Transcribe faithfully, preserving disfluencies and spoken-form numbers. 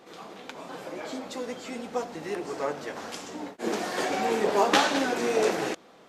緊張で急にバッて出ることあんじゃん。もうね、ババアになる。